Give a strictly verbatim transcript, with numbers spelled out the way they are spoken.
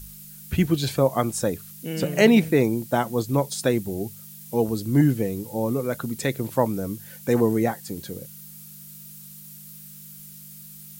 people just felt unsafe. Mm. So anything that was not stable or was moving or looked like could be taken from them, they were reacting to it.